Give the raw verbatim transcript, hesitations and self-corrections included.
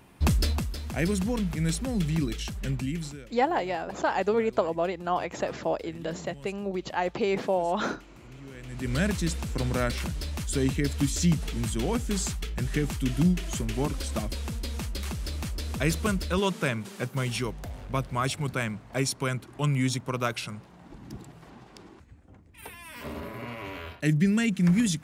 I was born in a small village and live there. Yeah, lah, yeah. So I don't really talk about it now except for in the setting which I pay for. I'm an artist from Russia, so I have to sit in the office and have to do some work stuff. I spent a lot of time at my job, but much more time I spent on music production. I've been making music